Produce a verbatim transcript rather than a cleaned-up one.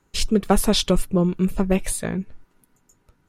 Nicht mit Wasserstoffbomben verwechseln.